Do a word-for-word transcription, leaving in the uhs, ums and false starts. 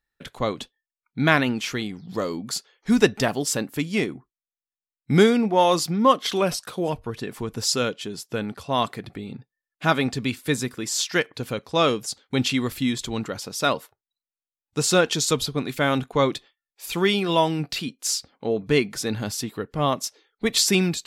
quote, Manningtree rogues, who the devil sent for you? Moon was much less cooperative with the searchers than Clark had been, having to be physically stripped of her clothes when she refused to undress herself. The searchers subsequently found, quote, three long teats, or bigs, in her secret parts, which seemed